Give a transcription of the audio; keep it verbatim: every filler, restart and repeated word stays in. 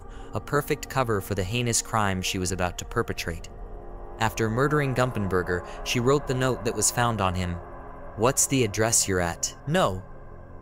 a perfect cover for the heinous crime she was about to perpetrate. After murdering Gumpenberger, she wrote the note that was found on him. "What's the address you're at?" "No."